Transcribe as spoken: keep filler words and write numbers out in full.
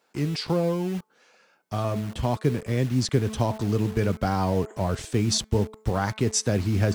intro. Um, talking, Andy's going to talk a little bit about our Facebook brackets that he has